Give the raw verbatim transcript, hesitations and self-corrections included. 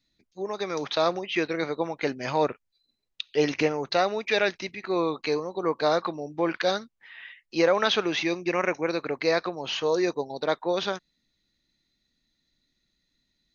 uno que me gustaba mucho y otro que fue como que el mejor. El que me gustaba mucho era el típico que uno colocaba como un volcán y era una solución, yo no recuerdo, creo que era como sodio con otra cosa